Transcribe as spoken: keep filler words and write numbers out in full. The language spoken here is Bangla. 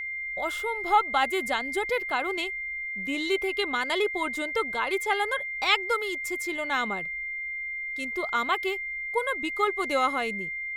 অসম্ভব বাজে যানজটের কারণে দিল্লি থেকে মানালি পর্যন্ত গাড়ি চালানোর একদমই ইচ্ছে ছিল না আমার, কিন্তু আমাকে কোনও বিকল্প দেওয়া হয়নি।